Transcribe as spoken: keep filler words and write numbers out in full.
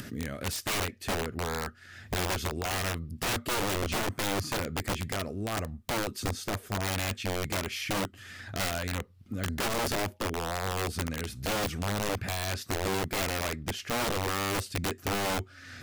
you know, aesthetic to it where, you know, there's a lot of ducking and jumping uh, because you got a lot of bullets and stuff flying at you. You got to shoot, uh, you know, there are guns off the walls, and there's dudes running past, and you've got to like destroy the walls to get through.